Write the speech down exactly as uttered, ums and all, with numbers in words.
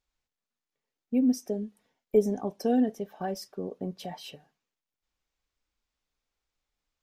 Humeston is an alternative high school in Cheshire.